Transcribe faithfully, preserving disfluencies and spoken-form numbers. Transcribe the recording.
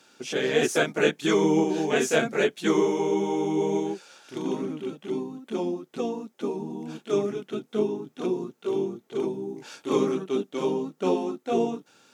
c'è sempre più e sempre più. Tu, tu, tu, tu, tu, tu, tu, tu, tu, tu, tu, tu, tu, tu, tu, tu, tu, tu.